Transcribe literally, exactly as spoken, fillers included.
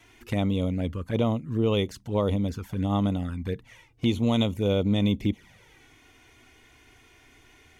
cameo in my book. I don't really explore him as a phenomenon, but he's one of the many people